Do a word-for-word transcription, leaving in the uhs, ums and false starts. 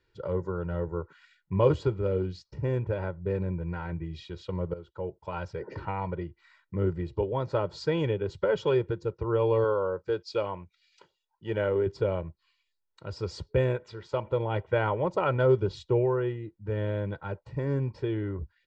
over and over. Most of those tend to have been in the nineties, just some of those cult classic comedy movies. But once I've seen it, especially if it's a thriller or if it's, um, you know, it's um, a suspense or something like that, once I know the story, then I tend to